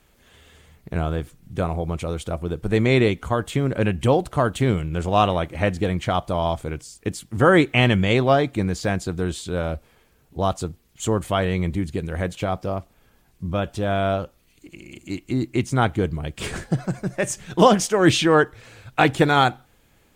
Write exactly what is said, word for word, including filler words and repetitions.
You know, they've done a whole bunch of other stuff with it. But they made a cartoon, an adult cartoon. There's a lot of, like, heads getting chopped off. And it's it's very anime-like in the sense of there's uh, lots of sword fighting and dudes getting their heads chopped off. But uh, it, it, it's not good, Mike. That's long story short, I cannot